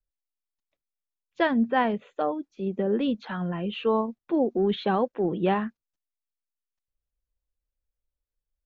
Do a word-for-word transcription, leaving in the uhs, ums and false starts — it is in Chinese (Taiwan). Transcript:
站在搜集的立场来说，不无小补呀。